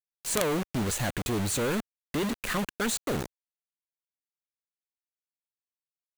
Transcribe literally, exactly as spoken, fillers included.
So, he was happy to observe, did count her soul.